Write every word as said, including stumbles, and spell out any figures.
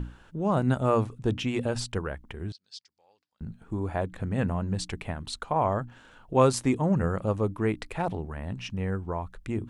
One of the G S directors, Mister Baldwin, who had come in on Mister Camp's car, was the owner of a great cattle ranch near Rock Butte.